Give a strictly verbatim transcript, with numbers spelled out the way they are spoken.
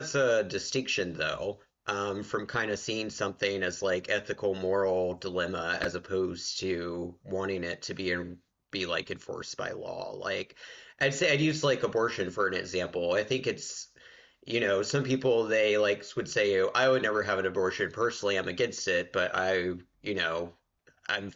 There's a distinction, though, um, from kind of seeing something as like ethical, moral dilemma as opposed to wanting it to be in, be like enforced by law. Like, I'd say I'd use like abortion for an example. I think it's, you know, some people they like would say, I would never have an abortion personally. I'm against it, but I, you know, I'm